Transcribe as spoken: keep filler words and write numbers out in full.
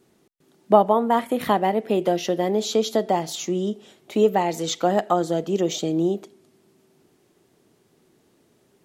بابام وقتی خبر پیدا شدن شش تا دستشویی توی ورزشگاه آزادی رو شنید